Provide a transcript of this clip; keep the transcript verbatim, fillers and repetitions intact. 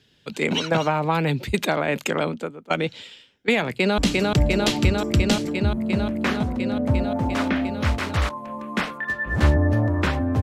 Ne on vähän vanhempi tällä hetkellä, mutta tota, niin vieläkin on, kino, kino, kino, kino, kino, kino, kino, kino, kino, kino, kino.